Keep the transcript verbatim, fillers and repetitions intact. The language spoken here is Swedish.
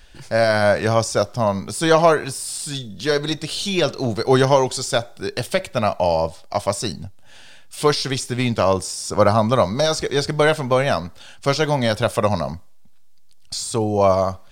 Eh, jag har sett hon, så jag har så jag är väl inte helt ov- och jag har också sett effekterna av afasin. Först visste vi inte alls vad det handlar om, men jag ska, jag ska börja från början. Första gången jag träffade honom så